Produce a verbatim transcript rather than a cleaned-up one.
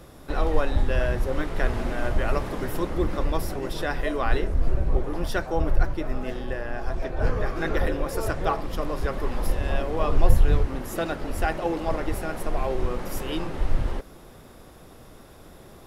الأول زمان كان بعلاقته بالفوتبول كان مصر وشها حلو عليه، وبدون شك هو متأكد إن هتنجح المؤسسة بتاعته إن شاء الله زيارته لمصر. هو مصر من سنة من ساعة أول مرة جه سنة سبعة وتسعين